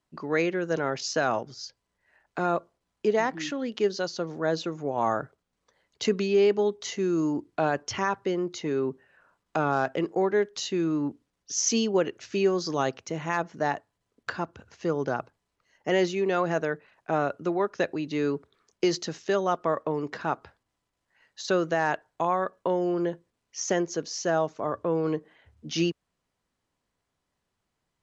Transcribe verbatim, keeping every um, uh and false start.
greater than ourselves, uh, it mm-hmm. actually gives us a reservoir to be able to uh, tap into uh, in order to see what it feels like to have that cup filled up. And as you know, Heather, uh, the work that we do is to fill up our own cup so that our own sense of self, our own G